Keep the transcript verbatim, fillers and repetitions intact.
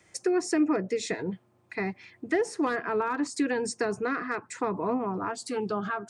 Let's do a simple addition. Okay, this one, a lot of students does not have trouble, or a lot of students don't have